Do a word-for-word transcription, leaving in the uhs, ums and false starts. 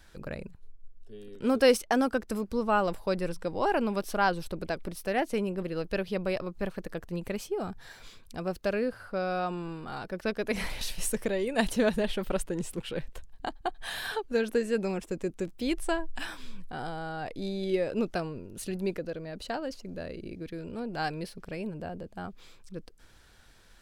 Украины. Ты... Ну, то есть оно как-то выплывало в ходе разговора, но вот сразу, чтобы так представляться, я не говорила. Во-первых, я боя... Во-первых, это как-то некрасиво, а во-вторых, эм, как только ты говоришь «Мисс Украина», тебя дальше просто не слушают. Потому что все думают, что ты тупица. А, и, ну, там, с людьми, которыми я общалась всегда, и говорю, ну, да, «Мисс Украина», да-да-да.